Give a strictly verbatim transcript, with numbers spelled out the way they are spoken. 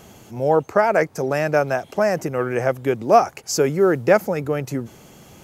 more product to land on that plant in order to have good luck. So you're definitely going to